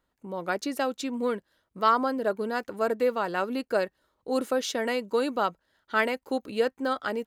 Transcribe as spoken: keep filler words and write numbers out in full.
मोगाची जावची म्हूण वामन रघुनाथ वर्दे वालावलीकर उर्फ शणै गोंयबाब हाणें खूब यत्न आनी